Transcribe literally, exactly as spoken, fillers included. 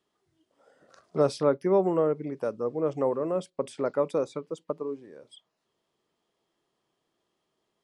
La selectiva vulnerabilitat d'algunes neurones pot ser la causa de certes patologies.